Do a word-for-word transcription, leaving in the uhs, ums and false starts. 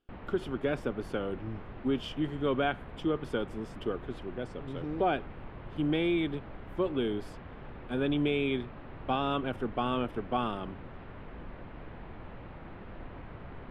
Christopher Guest episode, mm-hmm. which you could go back two episodes and listen to our Christopher Guest episode. Mm-hmm. But he made Footloose, and then he made bomb after bomb after bomb.